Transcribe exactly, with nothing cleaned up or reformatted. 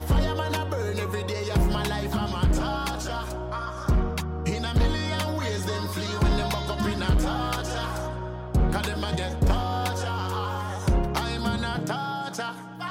Fireman I burn every day of my life, I'm a torture. In a million ways them flee when them buck up in a torture. Cause them a get torture, I'm an a torture.